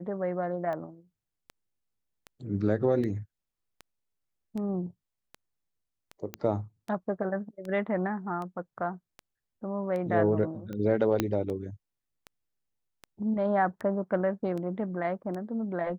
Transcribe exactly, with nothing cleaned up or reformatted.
तो वही वाली डालूंगी। ब्लैक वाली? हम्म। पक्का? आपका कलर फेवरेट है ना, हाँ पक्का। तो मैं वही या वो डालूंगी। रेड वाली डालोगे? नहीं, आपका जो कलर फेवरेट है ब्लैक है ना, तो मैं ब्लैक